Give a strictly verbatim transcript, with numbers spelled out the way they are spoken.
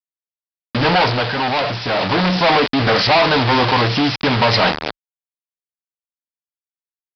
Не можна керуватися вимислами і державним великоросійським бажанням.